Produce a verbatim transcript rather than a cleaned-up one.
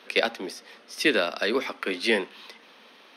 kii ATMIS sida ay u xaqiijiyeen